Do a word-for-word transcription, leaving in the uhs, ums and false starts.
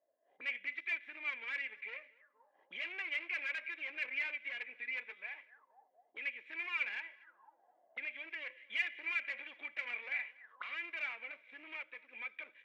இன்னைக்கு digital cinema மாறி இருக்கு. என்ன எங்க நடக்குது, என்ன ரியாலிட்டியா இருக்குன்னு தெரியறது இல்ல. இன்னைக்கு சினிமால இன்னைக்கு வந்து ஏன் சினிமா தேட்டருக்கு கூட்டம் வரல? ஆந்திராவில் சினிமா தேட்டருக்கு மக்கள்